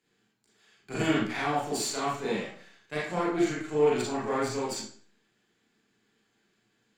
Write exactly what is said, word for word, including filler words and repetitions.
Boom, powerful stuff there. That quote was recorded as one of Roosevelt's